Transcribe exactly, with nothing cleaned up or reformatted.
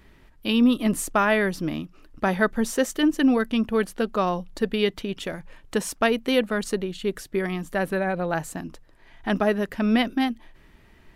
Amy inspires me by her persistence in working towards the goal to be a teacher, despite the adversity she experienced as an adolescent, and by the commitment